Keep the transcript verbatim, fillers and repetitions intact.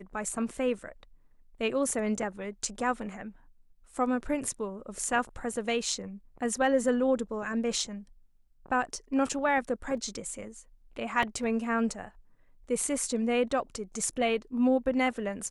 by some favourite, they also endeavoured to govern him, from a principle of self-preservation as well as a laudable ambition. But, not aware of the prejudices they had to encounter, this system they adopted displayed more benevolence